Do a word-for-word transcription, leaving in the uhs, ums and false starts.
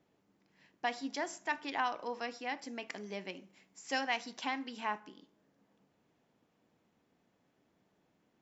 But he just stuck it out over here to make a living, so that he can be happy.